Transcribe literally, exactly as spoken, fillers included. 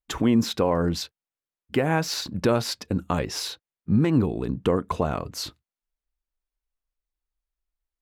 tween stars, gas, dust, and ice mingle in dark clouds.